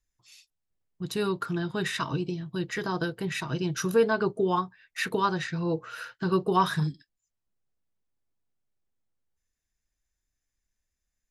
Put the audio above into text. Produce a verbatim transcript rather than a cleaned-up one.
我就可能会少一点，会知道的更少一点，除非那个瓜吃瓜的时候，那个瓜很